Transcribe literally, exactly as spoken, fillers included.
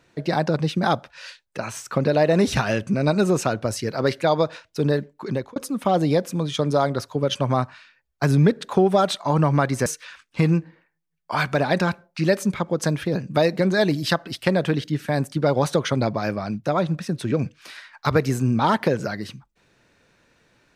die Eintracht nicht mehr ab. Das konnte er leider nicht halten. Und dann ist es halt passiert. Aber ich glaube, so in der, in der kurzen Phase jetzt muss ich schon sagen, dass Kovac noch mal, also mit Kovac auch noch mal dieses hin, oh, bei der Eintracht die letzten paar Prozent fehlen. Weil ganz ehrlich, ich, hab, ich kenne natürlich die Fans, die bei Rostock schon dabei waren. Da war ich ein bisschen zu jung. Aber diesen Makel, sage ich mal,